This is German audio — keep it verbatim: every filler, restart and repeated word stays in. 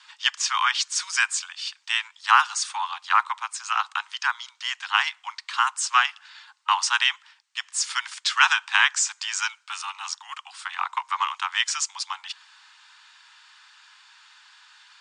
gibt's für euch zusätzlich den Jahresvorrat, Jakob hat's gesagt, an Vitamin D drei und K zwei. Außerdem gibt's fünf Travel Packs, die sind besonders gut, auch für Jakob. Wenn man unterwegs ist, muss man nicht